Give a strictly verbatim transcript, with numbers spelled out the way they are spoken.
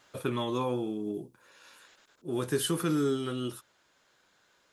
في الموضوع و... وتشوف ال-